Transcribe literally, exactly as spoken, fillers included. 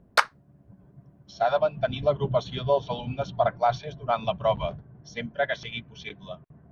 S'ha de mantenir l'agrupació dels alumnes per classes durant la prova, sempre que sigui possible.